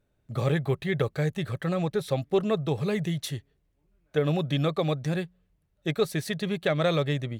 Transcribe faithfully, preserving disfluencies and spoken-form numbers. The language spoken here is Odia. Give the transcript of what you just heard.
ଘରେ ଗୋଟିଏ ଡକାୟତି ଘଟଣା ମୋତେ ସମ୍ପୂର୍ଣ୍ଣ ଦୋହଲାଇ ଦେଇଛି, ତେଣୁ ମୁଁ ଦିନକ ମଧ୍ୟରେ ଏକ ସିସିଟିଭି କ୍ୟାମେରା ଲଗେଇଦେବି।